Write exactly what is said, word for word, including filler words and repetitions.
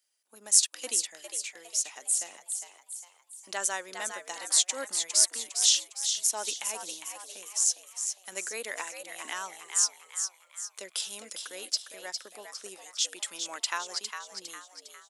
We must pity her, as Teresa had said. And as I remembered that extraordinary speech, and saw the agony in her face, and the greater agony in Alan's, there came the great irreparable cleavage between mortality and me.